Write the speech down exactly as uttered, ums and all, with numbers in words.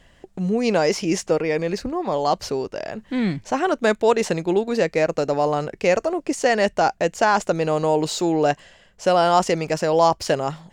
muinaishistoriaan, eli sun oman lapsuuteen. Mm. Sähän oot meidän podissa niin kuin lukuisia kertoja tavallaan kertonutkin sen, että, että säästäminen on ollut sulle sellainen asia, minkä se jo lapsena